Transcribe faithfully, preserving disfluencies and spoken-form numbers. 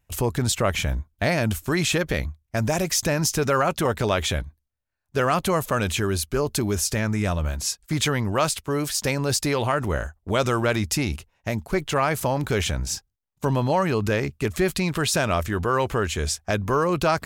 full construction, and free shipping. And that extends to their outdoor collection. Their outdoor furniture is built to withstand the elements, featuring rust-proof stainless steel hardware, weather-ready teak, and quick-dry foam cushions. For Memorial Day, get fifteen percent off your Burrow purchase at burrow dot